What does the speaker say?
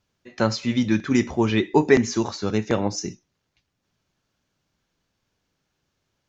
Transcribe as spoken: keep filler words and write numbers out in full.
Faites un suivi de tous les projets open source référencés.